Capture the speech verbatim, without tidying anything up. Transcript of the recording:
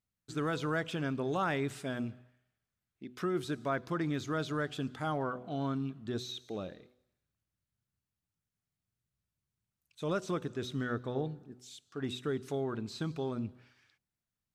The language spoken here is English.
the resurrection and the life, and he proves it by putting his resurrection power on display. So let's look at this miracle. It's pretty straightforward and simple, and